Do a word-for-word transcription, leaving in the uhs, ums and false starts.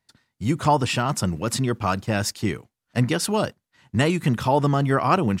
You call the shots on what's in your podcast queue. And guess what? Now you can call them on your auto insurance